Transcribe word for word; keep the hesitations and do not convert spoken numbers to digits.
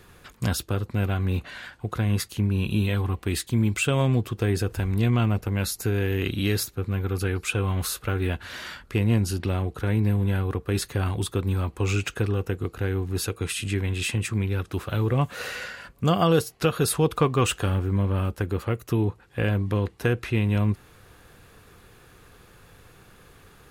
z partnerami ukraińskimi i europejskimi. Przełomu tutaj zatem nie ma, natomiast jest pewnego rodzaju przełom w sprawie pieniędzy dla Ukrainy. Unia Europejska uzgodniła pożyczkę dla tego kraju w wysokości dziewięćdziesiąt miliardów euro. No ale trochę słodko-gorzka wymowa tego faktu, bo te pieniądze